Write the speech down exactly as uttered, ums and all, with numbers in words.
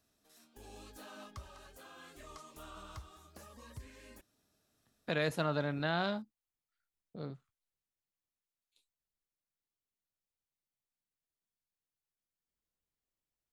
Pero eso no tiene nada. Uf.